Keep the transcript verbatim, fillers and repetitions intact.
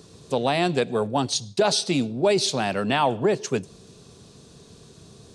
The land that were once dusty wasteland are now rich with